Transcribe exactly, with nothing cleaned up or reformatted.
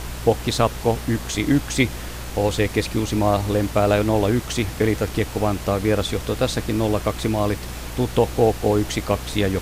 Pokkisapko yksi yksi. H C Keski-Uusimaa Lempäälä jo nolla yksi. Pelitat Kiekko Vantaa vierasjohto tässäkin nolla kaksi maalit. Tutto K K yksi kaksi ja